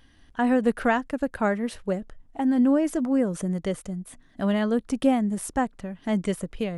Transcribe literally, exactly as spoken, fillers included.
I heard the crack of a carter's whip and the noise of wheels in the distance, and when I looked again the spectre had disappeared.